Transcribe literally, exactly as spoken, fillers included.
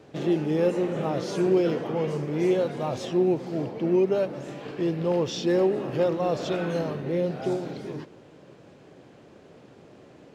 Brasileiro na sua economia, na sua cultura e no seu relacionamento